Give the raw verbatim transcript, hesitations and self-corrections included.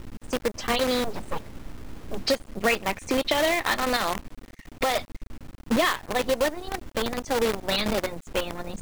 super tiny, just like, just right next to each other. I don't know. But, yeah, like, it wasn't even Spain until we landed in Spain when they